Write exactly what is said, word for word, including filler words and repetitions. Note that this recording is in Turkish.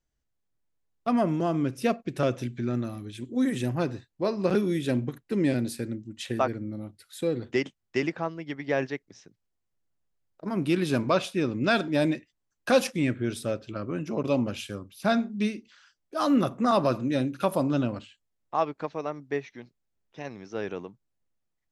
Tamam Muhammed, yap bir tatil planı abicim. Uyuyacağım hadi. Vallahi uyuyacağım. Bıktım yani senin bu Bak, şeylerinden artık. Söyle. del- delikanlı gibi gelecek misin? Tamam, geleceğim. Başlayalım. Nerede yani, kaç gün yapıyoruz tatil abi? Önce oradan başlayalım. Sen bir, bir anlat, ne yapalım? Yani kafanda ne var? Abi kafadan beş gün kendimizi ayıralım.